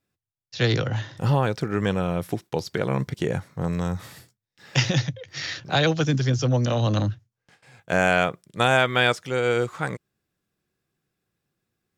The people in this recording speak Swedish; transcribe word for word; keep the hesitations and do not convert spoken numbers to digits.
tröjor. Jaha, jag trodde du menade fotbollsspelaren Piqué, men... Nej, jag hoppas att det inte finns så många av honom. Eh, nej, men jag skulle chansa